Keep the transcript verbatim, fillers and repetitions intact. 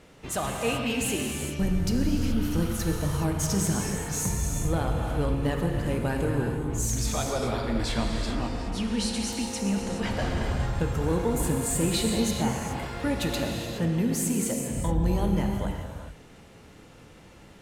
It's on A B C. When duty conflicts with the heart's desires, love will never play by the rules. It's fine weather happening this sharp or not. You wish to speak to me of the weather? The global sensation is back. Bridgerton, the new season, only on Netflix.